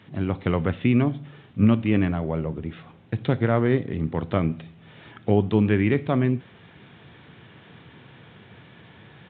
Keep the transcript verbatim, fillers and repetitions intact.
en los que los vecinos no tienen agua en los grifos. Esto es grave e importante. O donde directamente